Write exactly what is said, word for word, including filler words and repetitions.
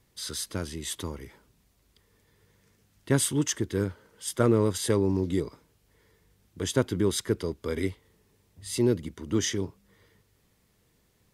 с тази история. Тя случката станала в село Могила. Бащата бил скътал пари, синът ги подушил.